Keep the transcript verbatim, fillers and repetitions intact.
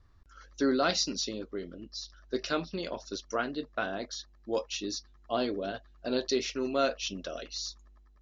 Through licensing agreements, the company offers branded bags, watches, eyewear, and additional merchandise.